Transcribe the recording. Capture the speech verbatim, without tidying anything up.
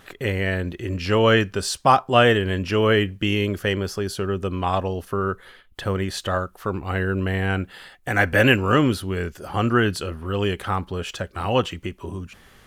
and enjoyed the spotlight and enjoyed being famously sort of the model for Tony Stark from Iron Man. And I've been in rooms with hundreds of really accomplished technology people who